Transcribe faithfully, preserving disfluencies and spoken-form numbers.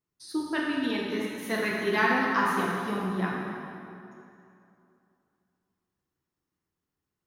Supervivientes se retiraron hacia Pyongyang.